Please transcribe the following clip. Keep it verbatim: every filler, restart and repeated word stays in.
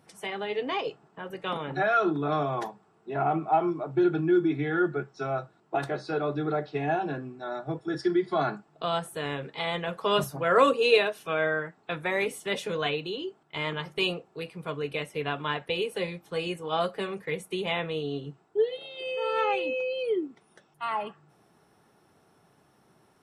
Say hello to Nate. How's it going? Hello. Yeah, I'm I'm a bit of a newbie here, but uh, like I said, I'll do what I can, and uh, hopefully it's going to be fun. Awesome. And, of course, we're all here for a very special lady, and I think we can probably guess who that might be, so please welcome Christy Hemme. Hi. Hi.